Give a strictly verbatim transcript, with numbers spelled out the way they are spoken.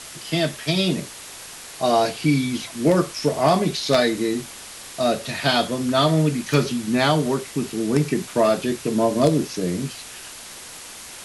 campaigning. Uh, he's worked for, I'm excited uh, to have him, not only because he now works with the Lincoln Project, among other things,